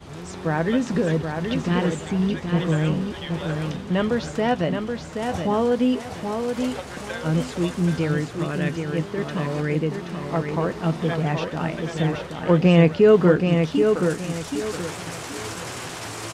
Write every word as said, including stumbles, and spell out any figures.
Sprouted is good. Sprouted you is gotta good. see you gotta the grain. Number seven. Number seven. Quality, quality, unsweetened dairy products, if they're tolerated, are part of the DASH diet. So organic yogurt, organic yogurt.